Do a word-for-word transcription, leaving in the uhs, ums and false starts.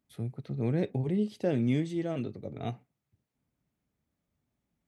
そういうことで、俺、俺行きたいのニュージーランドとかだな。